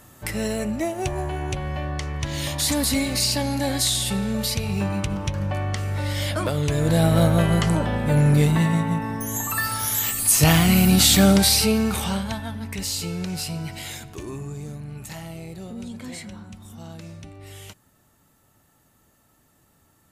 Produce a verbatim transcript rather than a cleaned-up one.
可能手机上的讯息保留到永远，在你手心画个星星，不用太多的话语。